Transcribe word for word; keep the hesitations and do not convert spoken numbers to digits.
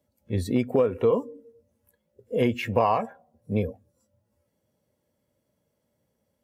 is equal to h bar nu.